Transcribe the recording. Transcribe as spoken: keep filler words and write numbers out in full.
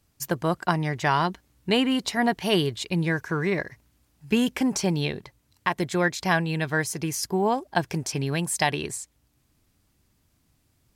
the book on your job, maybe turn a page in your career. Be continued at the Georgetown University School of Continuing Studies.